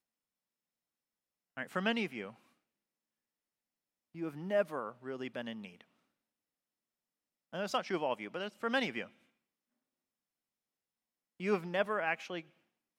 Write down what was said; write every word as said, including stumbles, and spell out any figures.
All right, for many of you, you have never really been in need. And that's not true of all of you, but that's for many of you. You have never actually